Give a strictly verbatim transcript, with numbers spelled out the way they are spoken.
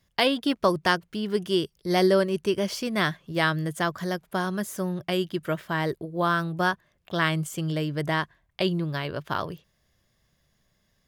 ꯑꯩꯒꯤ ꯄꯥꯎꯇꯥꯛ ꯄꯤꯕꯒꯤ ꯂꯂꯣꯟ ꯏꯇꯤꯛ ꯑꯁꯤꯅ ꯌꯥꯝꯅ ꯆꯥꯎꯈꯠꯂꯛꯄ ꯑꯃꯁꯨꯡ ꯑꯩꯒꯤ ꯄ꯭ꯔꯣꯐꯥꯏꯜ ꯋꯥꯡꯕ ꯀ꯭ꯂꯥꯏꯟꯠꯁꯤꯡ ꯂꯩꯕꯗ ꯑꯩ ꯅꯨꯡꯉꯥꯏꯕ ꯐꯥꯎꯏ꯫